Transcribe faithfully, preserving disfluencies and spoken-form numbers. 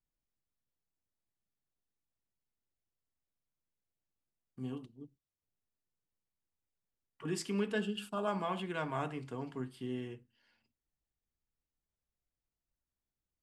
Meu Deus. Por isso que muita gente fala mal de Gramado, então, porque